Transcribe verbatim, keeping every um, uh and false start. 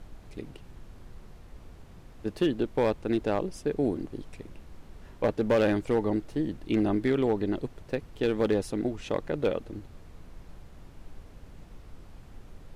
Det tyder på att den inte alls är oundviklig och att det bara är en fråga om tid innan biologerna upptäcker vad det är som orsakar döden.